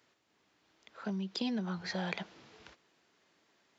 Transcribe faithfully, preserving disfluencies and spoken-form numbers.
хомяки на вокзале